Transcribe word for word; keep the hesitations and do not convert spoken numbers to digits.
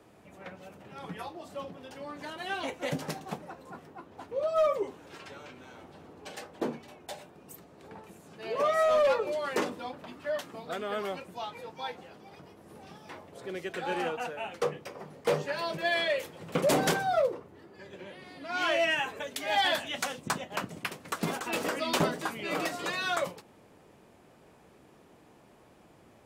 No, you almost opened the door and got out. Woo! Done now. Stay, Woo! Still got more in them. Don't be careful. Don't I know, I know. Flip flops. He'll bite you. I'm just gonna get the video tape. Shelby! Woo! Nice. Yeah! Yes! Yes! Yes! Yes. This is almost as big as you.